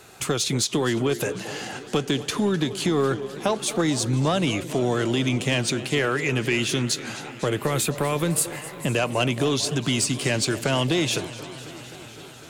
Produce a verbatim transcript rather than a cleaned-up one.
interesting story with it. But the Tour de Cure helps raise money for leading cancer care innovations right across the province, and that money goes to the B C Cancer Foundation.